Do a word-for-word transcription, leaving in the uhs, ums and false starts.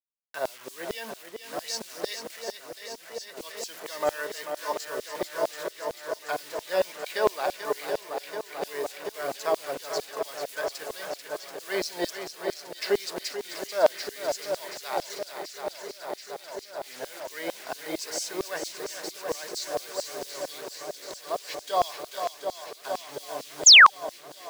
uh, Viridian, nice and thick, lots of gum arabic, lots of gum arabic, and then kill that with burnt umber does it quite effectively. The reason is the reason trees, particularly fir trees, are not that, you know, green, and these are silhouetted against the bright side, so they'll be much darker, dark, and more